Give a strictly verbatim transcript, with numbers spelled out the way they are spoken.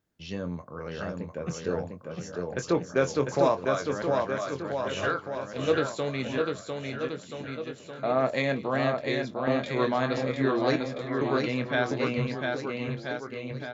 Jim earlier. Jim I think that's earlier. still. I think that's still. That's still. That's still Klopp. That's still Klopp. That's still Klopp. Sure. Another Sony. Another Sony. Another Sony. Uh, and Brand. And Brand to remind us if you're late to your Game Pass game. Pass game. Pass game.